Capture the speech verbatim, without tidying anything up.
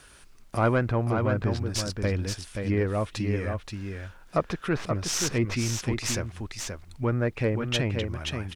I went on with I my went business, on with my as bailiff, bailiff year after year, year after year, up to Christmas, up to Christmas eighteen forty-seven, when there came when a change in my life.